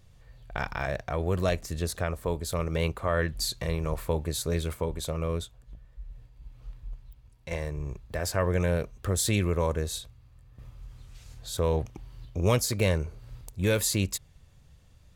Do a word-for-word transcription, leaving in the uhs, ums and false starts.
I, I would like to just kind of focus on the main cards and, you know, focus, laser focus on those. And that's how we're going to proceed with all this. So, once again, U F C